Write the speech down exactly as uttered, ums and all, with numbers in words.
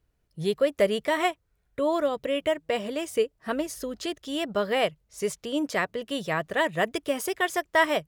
ये कोई तरीका है? टूर ऑपरेटर पहले से हमें सूचित किए बगैर सिस्टीन चैपल की यात्रा रद्द कैसे कर सकता है?